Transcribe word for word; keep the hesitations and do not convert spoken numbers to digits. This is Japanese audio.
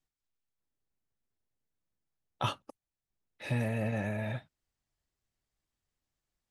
あ、へえ。